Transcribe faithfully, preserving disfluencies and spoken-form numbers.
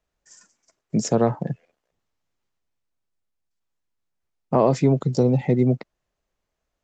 بصراحة يعني. اه اه في ممكن تاني الناحية دي ممكن.